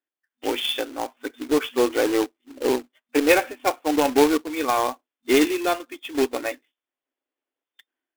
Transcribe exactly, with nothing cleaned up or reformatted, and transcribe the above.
Poxa, nossa, que gostoso, velho. Eu, eu, primeira sensação do hambúrguer eu comi lá, ó. Ele lá no Pitbull também.